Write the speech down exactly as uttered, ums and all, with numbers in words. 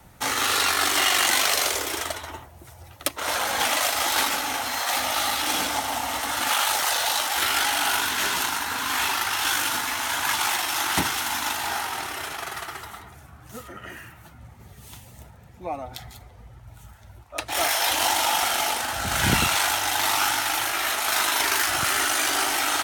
Ладно. Так, так.